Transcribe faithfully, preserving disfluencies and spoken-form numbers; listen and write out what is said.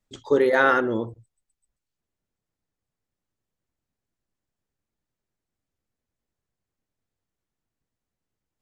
coreano.